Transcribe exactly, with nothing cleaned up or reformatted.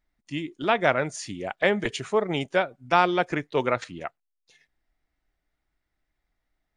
la garanzia è invece fornita dalla crittografia.